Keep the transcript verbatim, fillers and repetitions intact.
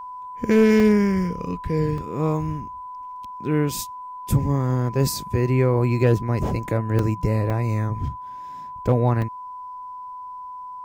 Okay, um, there's, uh, this video, you guys might think I'm really dead. I am. Don't want to